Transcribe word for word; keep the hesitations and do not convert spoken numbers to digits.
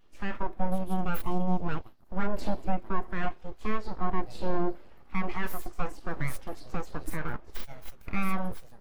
travel believing that they need like one, two, three, four, five features in order to um, have a successful, successful product. Um,